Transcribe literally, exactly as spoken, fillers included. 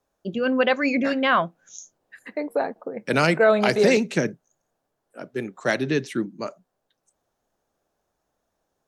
doing whatever you're doing now. Exactly. And I, Growing I think I, I've been credited through my,